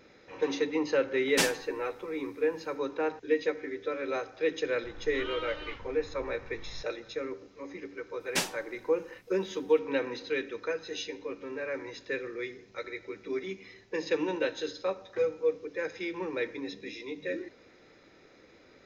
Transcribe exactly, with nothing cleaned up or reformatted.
În ședința de ieri a Senatului, în plen, s-a votat legea privitoare la trecerea liceelor agricole, sau mai precis a liceelor cu profil preponderent agricol, în subordinea Ministerului Educației și în coordonarea Ministerului Agriculturii, însemnând acest fapt că vor putea fi mult mai bine sprijinite